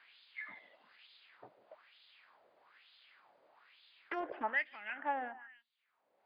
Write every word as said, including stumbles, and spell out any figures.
就躺在床上看。